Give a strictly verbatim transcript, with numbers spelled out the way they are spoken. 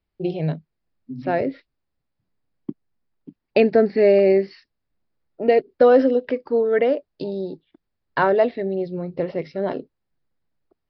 Dije no, ¿sabes? Entonces, de todo eso es lo que cubre y habla el feminismo interseccional.